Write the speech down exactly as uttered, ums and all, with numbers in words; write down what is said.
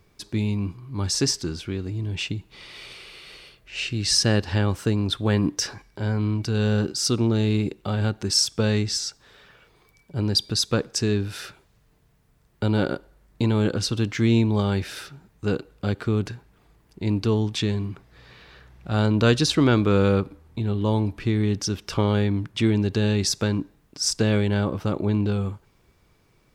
It's been my sister's, really. You know, she she said how things went, and uh, suddenly I had this space and this perspective and a, you know, a sort of dream life that I could indulge in. And I just remember, you know, long periods of time during the day spent staring out of that window.